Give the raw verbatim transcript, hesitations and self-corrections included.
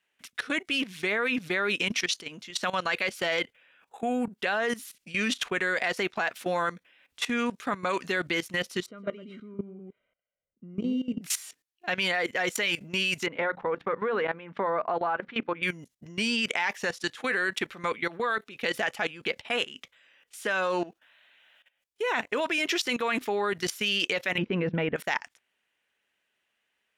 could be very, very interesting to someone, like I said, who does use Twitter as a platform to promote their business to somebody who needs, I mean, I, I say needs in air quotes, but really, I mean, for a lot of people, you need access to Twitter to promote your work because that's how you get paid. So, yeah, it will be interesting going forward to see if anything is made of that.